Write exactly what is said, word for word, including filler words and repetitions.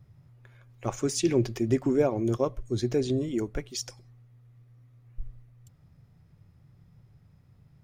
Leurs fossiles ont été découverts en Europe, aux États-Unis et au Pakistan.